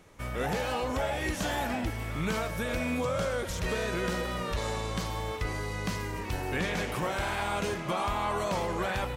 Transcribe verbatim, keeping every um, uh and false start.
Hell raising, nothing works better in a crowded bar or rap